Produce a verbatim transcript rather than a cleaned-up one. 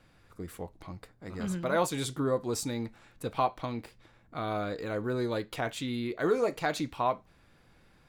folk punk, I guess. Mm-hmm. But I also just grew up listening to pop punk, uh, and I really like catchy. I really like catchy pop.